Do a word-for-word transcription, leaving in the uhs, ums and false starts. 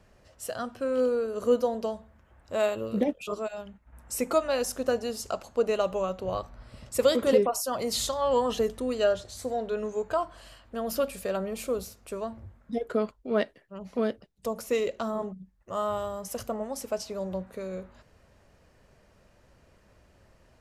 C'est un peu redondant. Euh, D'accord. genre, euh, c'est comme euh, ce que tu as dit à propos des laboratoires. C'est vrai que Ok. les patients, ils changent et tout, il y a souvent de nouveaux cas, mais en soi, tu fais la même chose, tu vois. D'accord. Ouais. Mm. Ouais. Donc, c'est un, à un certain moment, c'est fatigant. Donc, euh,